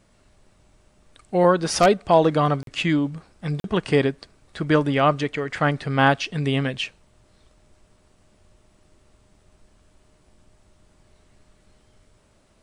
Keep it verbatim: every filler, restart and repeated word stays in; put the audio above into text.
Or the side polygon of the cube and duplicate it to build the object you're trying to match in the image.